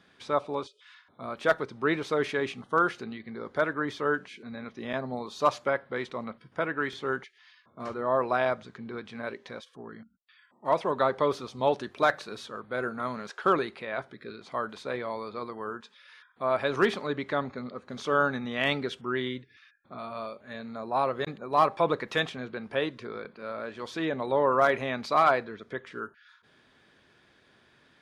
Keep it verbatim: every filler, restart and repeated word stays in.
hydrocephalus. Uh, check with the breed association first, and you can do a pedigree search. And then if the animal is suspect based on the pedigree search, uh, there are labs that can do a genetic test for you. Arthrogryposis multiplexus, or better known as curly calf, because it's hard to say all those other words, uh, has recently become con of concern in the Angus breed, uh, and a lot of in a lot of public attention has been paid to it. Uh, as you'll see in the lower right-hand side, there's a picture